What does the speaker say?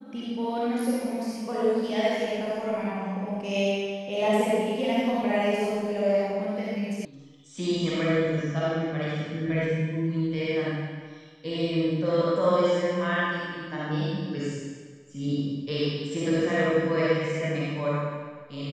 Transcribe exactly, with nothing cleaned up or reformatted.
tipo, no sé, como psicología de cierta forma, ¿no? Como que el hacer que quieran comprar eso o que lo vean como tendencia. Sí, cien por ciento, eso también me parece, me parece muy interesante. Em, todo, todo eso del marketing también, y pues sí, eh, siento que es algo que puede crecer mejor